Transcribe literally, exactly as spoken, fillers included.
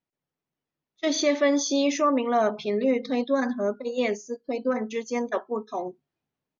这些分析说明了频率推断和贝叶斯推断之间的不同。